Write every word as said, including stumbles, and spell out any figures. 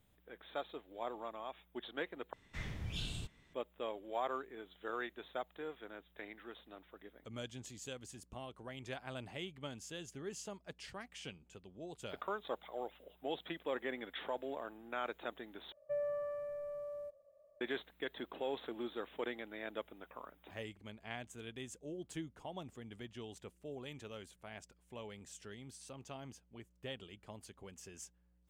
excessive water runoff, which is making the but the water is very deceptive and it's dangerous and unforgiving. Emergency Services Park Ranger Alan Hageman says there is some attraction to the water. The currents are powerful. Most people that are getting into trouble are not attempting to. They just get too close, they lose their footing, and they end up in the current. Hageman adds that it is all too common for individuals to fall into those fast-flowing streams, sometimes with deadly consequences.